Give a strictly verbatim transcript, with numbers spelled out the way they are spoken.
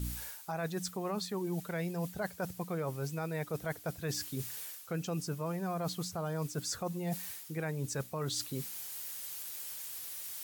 a radziecką Rosją i Ukrainą traktat pokojowy, znany jako traktat ryski, kończący wojnę oraz ustalający wschodnie granice Polski.